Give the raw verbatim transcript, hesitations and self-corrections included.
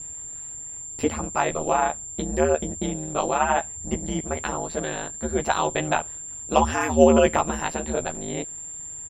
ที่ทำไปแบบว่าอินเนอร์อินอินแบบว่าดิบๆไม่เอาใช่ไหมก็คือจะเอาเป็นแบบร้องไห้โฮเลยกลับมาหาฉันเถอะแบบนี้